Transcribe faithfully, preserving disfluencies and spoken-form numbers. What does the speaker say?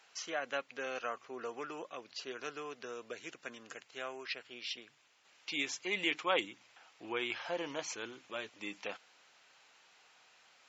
چې ادب د راټولولو او څېړلو د بهیر په نیمګړتیاو شقي شي. ټي ایس ایلیټ وایي وایي هر نسل باید د